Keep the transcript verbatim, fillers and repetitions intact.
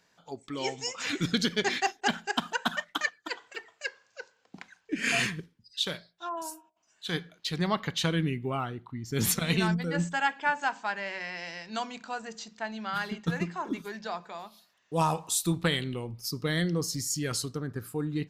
o plombo. Cioè, cioè, oh. cioè, ci andiamo a cacciare nei guai qui senza sì, no, è meglio stare a casa a fare nomi, cose, città, animali. Te lo ricordi quel gioco? Wow, stupendo, stupendo, sì sì, assolutamente, fogliettino